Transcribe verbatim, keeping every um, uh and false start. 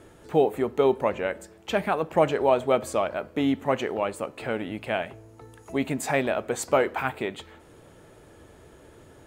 support for your build project, check out the ProjectWise website at b project wise dot co dot U K. We can tailor a bespoke package